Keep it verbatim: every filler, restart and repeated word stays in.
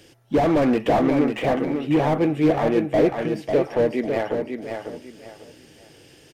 Ja, meine Damen und Herren, hier haben wir einen Ballkünstler vor dem Herrn.